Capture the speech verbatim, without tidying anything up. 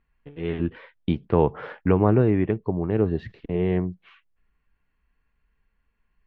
él y todo. Lo malo de vivir en comuneros es que